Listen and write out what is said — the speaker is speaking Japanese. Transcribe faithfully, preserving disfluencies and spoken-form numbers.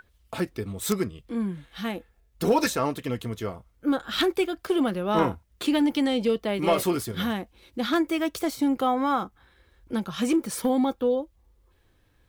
入ってもうすぐに、うんはい、どうでしたあの時の気持ちは。まあ、判定が来るまでは気が抜けない状態で、まあそうですよね、はい、で判定が来た瞬間はなんか初めて走馬灯